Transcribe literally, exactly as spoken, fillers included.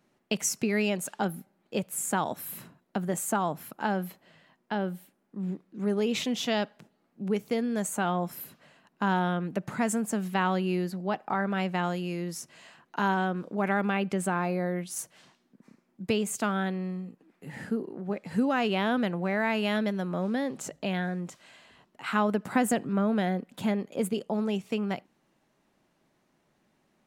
experience of itself, of the self, of of r- relationship within the self, um, the presence of values. What are my values? Um, what are my desires based on who wh- who I am and where I am in the moment, and how the present moment can is the only thing that